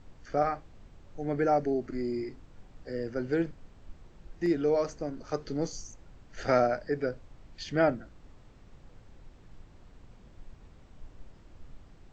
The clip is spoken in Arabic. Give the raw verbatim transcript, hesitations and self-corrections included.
فهم بيلعبوا ب آه، فالفيردي اللي هو اصلا خط نص. فايه ده؟ اشمعنى؟